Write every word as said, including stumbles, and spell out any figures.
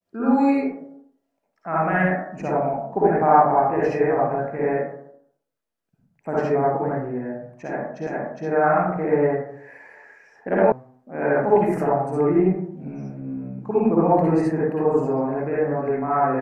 Lui a me, diciamo, come Papa piaceva perché faceva, come dire, cioè c'era, c'era anche, erano eh, pochi fronzoli, mh, comunque molto rispettoso nel bene o del male